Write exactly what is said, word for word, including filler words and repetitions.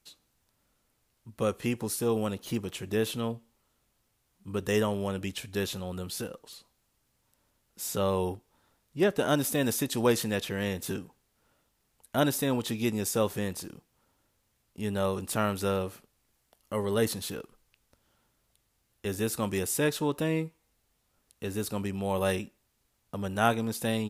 but people still want to keep it traditional, but they don't want to be traditional themselves. So you have to understand the situation that you're in too. Understand what you're getting yourself into, you know, in terms of a relationship. Is this going to be a sexual thing? Is this going to be more like a monogamous thing?